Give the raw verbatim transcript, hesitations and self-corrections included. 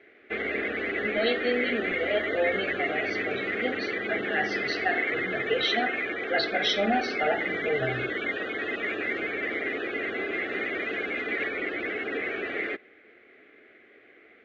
No he tingut dret únic de les polítics, en cas que es tracti d'una queixa, les persones que la formulen.